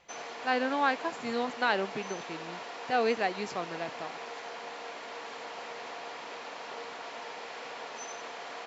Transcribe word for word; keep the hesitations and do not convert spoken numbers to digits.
Like I don't know why, cause you know now I don't print notes already. Then I always like use from the laptop.